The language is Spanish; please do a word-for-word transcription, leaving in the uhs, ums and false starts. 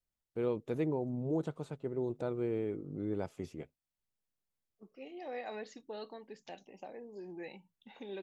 pero te tengo muchas cosas que preguntar de, de la física. Ok, a ver, a ver si puedo contestarte, ¿sabes? Desde lo